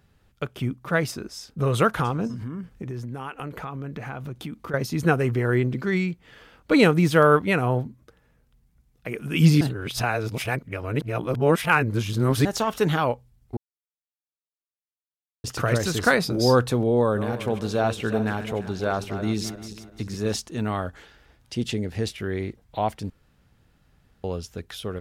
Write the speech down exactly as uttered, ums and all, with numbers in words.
acute crisis. Those are common. Mm-hmm. It is not uncommon to have acute crises. Now, they vary in degree, but, you know, these are, you know, the easiest. That's often how crisis, crisis, crisis, war to war, natural disaster to natural disaster. These exist in our teaching of history often as the sort of